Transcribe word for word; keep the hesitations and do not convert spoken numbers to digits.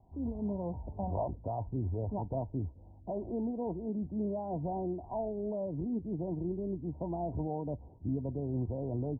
inmiddels. Fantastisch, hè, ja. fantastisch. En inmiddels in die tien jaar zijn al uh, vriendjes en vriendinnetjes van mij geworden hier bij D M G. En leuk